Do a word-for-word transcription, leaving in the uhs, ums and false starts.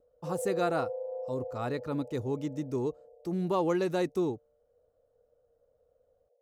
ಹಾಸ್ಯಗಾರ, ಅವ್ರ್ ಕಾರ್ಯಕ್ರಮಕ್ಕೆ ಹೋಗಿದ್ದಿದ್ದು ತುಂಬಾ ಒಳ್ಳೇದಾಯ್ತು.